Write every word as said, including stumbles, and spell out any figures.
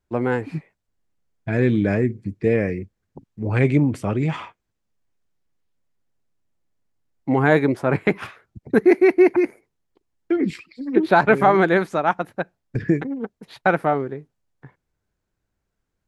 والله ماشي. هل اللعيب بتاعي مهاجم صريح؟ مهاجم صريح. مش عارف اعمل ايه بصراحة. مش عارف اعمل ايه.